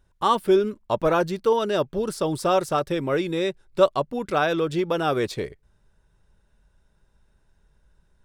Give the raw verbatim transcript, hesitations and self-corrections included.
આ ફિલ્મ અપરાજિતો અને અપુર સંસાર સાથે મળીને ધ અપુ ટ્રાયોલોજી બનાવે છે.